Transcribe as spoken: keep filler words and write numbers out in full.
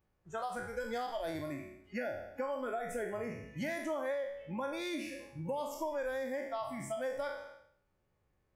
चला सकते थे, यहाँ पर आइए मनीष, ये कवर में राइट साइड मनीष। ये जो है मनीष मॉस्को में रहे हैं काफी समय तक,